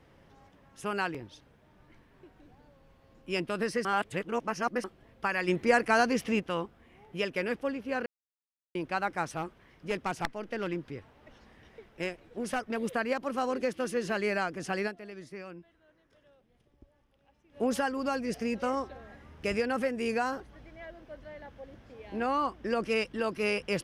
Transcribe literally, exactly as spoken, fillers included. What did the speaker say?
Son aliens. Y entonces es para limpiar cada distrito y el que no es policía en cada casa y el pasaporte lo limpie. Eh, un me gustaría, por favor, que esto se saliera, que saliera en televisión. Un saludo al distrito, que Dios nos bendiga. ¿Usted tiene algo en contra de la policía? No, lo que, lo que